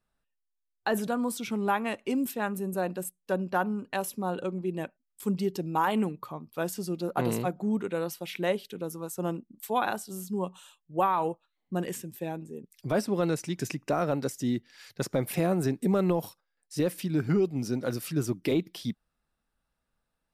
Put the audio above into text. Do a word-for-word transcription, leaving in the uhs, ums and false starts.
Also dann musst du schon lange im Fernsehen sein, dass dann dann erstmal irgendwie eine fundierte Meinung kommt, weißt du, so, das, mhm. das war gut oder das war schlecht oder sowas, sondern vorerst ist es nur, wow, man ist im Fernsehen. Weißt du, woran das liegt? Das liegt daran, dass die, dass beim Fernsehen immer noch sehr viele Hürden sind, also viele so Gatekeeper.